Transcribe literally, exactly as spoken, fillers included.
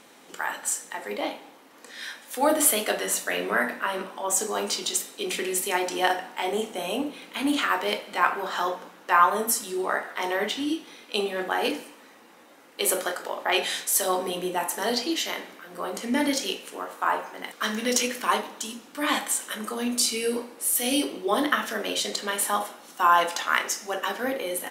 breaths every day. For the sake of this framework, I'm also going to just introduce the idea of anything, any habit that will help balance your energy in your life is applicable, right? So maybe that's meditation. I'm going to meditate for five minutes. I'm going to take five deep breaths. I'm going to say one affirmation to myself five times, whatever it is that